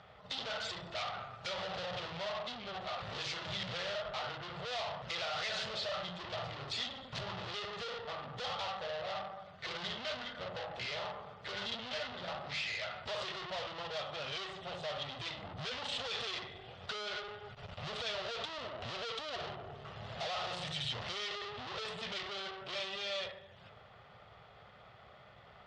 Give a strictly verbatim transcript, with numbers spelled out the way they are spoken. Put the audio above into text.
inacceptable d'un comportement immoral. Et je prie vers à le devoir et la responsabilité patriotique pour traiter en temps à terre que lui-même lui comportait, que lui-même lui a couché. Parce que le Parlement doit faire responsabilité. Mais nous souhaitons que nous fassions un retour, un retour à la Constitution. Et nous estimons que